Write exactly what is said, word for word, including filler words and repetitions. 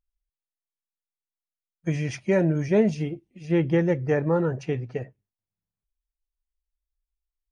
Bijîşkiya nûjen jî jê gelek dermanan çêdike.